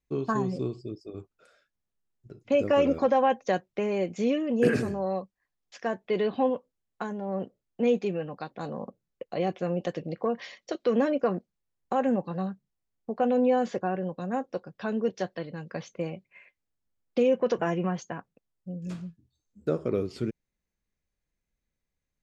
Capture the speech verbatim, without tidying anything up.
そうそうはい。そうそうそう。だ、正だか解にこら、だわっちゃって、自由にその、使ってる本、あの、ネイティブの方のやつを見たときに、これ、ちょっと何かあるのかな、他のニュアンスがあるのかなとか勘ぐっちゃったりなんかして、っていうことがありました。うん、だからそれ